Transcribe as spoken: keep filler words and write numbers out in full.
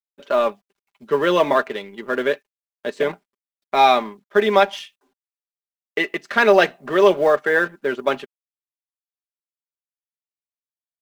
uh, guerrilla marketing. You've heard of it, I assume? Yeah. Um, pretty much, it, it's kind of like guerrilla warfare. There's a bunch of